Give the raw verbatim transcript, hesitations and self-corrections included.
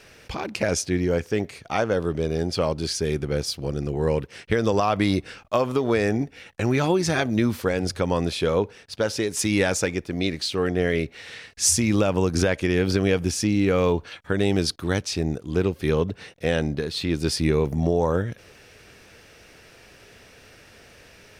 podcast studio I think I've ever been in, so I'll just say the best one in the world, here in the lobby of the Wynn. And we always have new friends come on the show, especially at C E S. I get to meet extraordinary C-level executives, and we have the C E O. Her name is Gretchen Littlefield, and she is the C E O of More.